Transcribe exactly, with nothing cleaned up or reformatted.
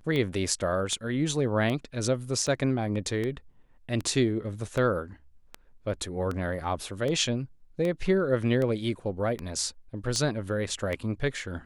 Three of these stars are usually ranked as of the second magnitude, and two of the third. But to ordinary observation, they appear of nearly equal brightness and present a very striking picture.